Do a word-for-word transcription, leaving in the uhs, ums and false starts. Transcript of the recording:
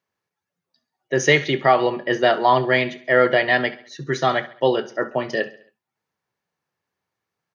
The safety problem is that long-range aerodynamic supersonic bullets are pointed.